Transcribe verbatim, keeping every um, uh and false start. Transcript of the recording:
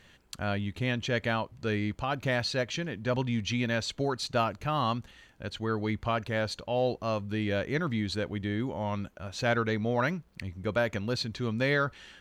Uh, you can check out the podcast section at W G N S sports dot com. That's where we podcast all of the uh, interviews that we do on uh, Saturday morning. You can go back and listen to them there.